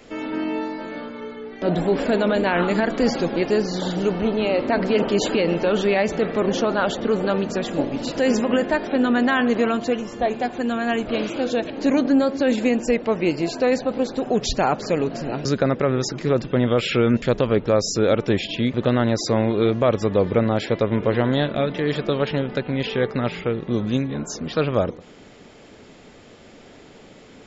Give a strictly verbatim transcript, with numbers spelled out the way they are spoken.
Dwóch fenomenalnych artystów. I to jest w Lublinie tak wielkie święto, że ja jestem poruszona, aż trudno mi coś mówić. To jest w ogóle tak fenomenalny wiolonczelista i tak fenomenalny pianista, że trudno coś więcej powiedzieć. To jest po prostu uczta absolutna. Muzyka naprawdę wysokich lot, ponieważ światowej klasy artyści. Wykonania są bardzo dobre na światowym poziomie, a dzieje się to właśnie w takim mieście jak nasz Lublin, więc myślę, że warto.